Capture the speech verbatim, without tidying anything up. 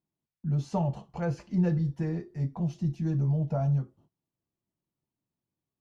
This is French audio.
Le centre, presque inhabité, est constitué de montagnes.